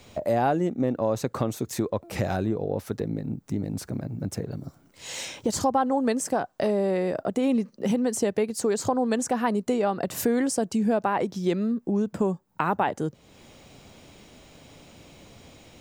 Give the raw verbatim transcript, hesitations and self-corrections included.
er ærlig, men også konstruktiv og kærlig over for dem, de mennesker, man, man taler med. Jeg tror bare, at nogle mennesker, øh, og det er egentlig henvendt til jer begge to, jeg tror, at nogle mennesker har en idé om, at følelser, de hører bare ikke hjemme ude på arbejdet.